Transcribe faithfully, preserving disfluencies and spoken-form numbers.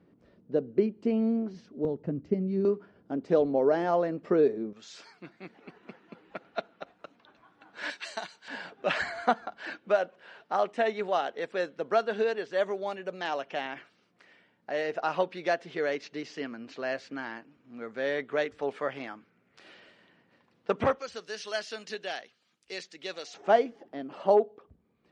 The beatings will continue until morale improves. but, but I'll tell you what, if it, the Brotherhood has ever wanted a Malachi, if, I hope you got to hear H D Simmons last night. We're very grateful for him. The purpose of this lesson today is to give us faith and hope